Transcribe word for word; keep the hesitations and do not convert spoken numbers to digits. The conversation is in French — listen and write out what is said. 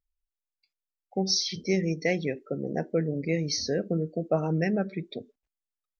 Considéré d'ailleurs comme un Apollon guérisseur, on le compara même à Pluton.